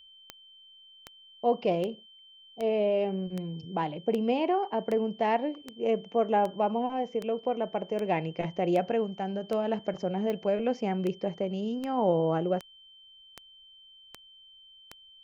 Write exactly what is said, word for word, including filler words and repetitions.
Ok. Em, vale, primero a preguntar eh, por la, vamos a decirlo por la parte orgánica. Estaría preguntando a todas las personas del pueblo si han visto a este niño o algo así.